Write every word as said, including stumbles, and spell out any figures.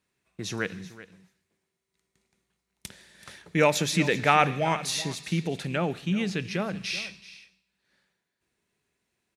is written. We also see that God wants his people to know he is a judge.